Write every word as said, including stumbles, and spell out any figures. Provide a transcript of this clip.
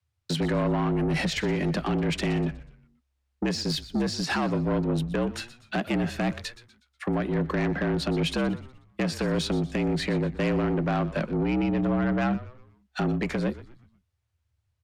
as we go along in the history, and to understand this is this is how the world was built, uh, in effect, from what your grandparents understood. Yes, there are some things here that they learned about that we needed to learn about, um, because it,